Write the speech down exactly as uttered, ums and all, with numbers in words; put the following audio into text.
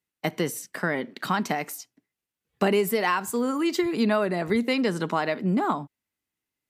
at this current context. But is it absolutely true? You know, in everything, does it apply to everything? No.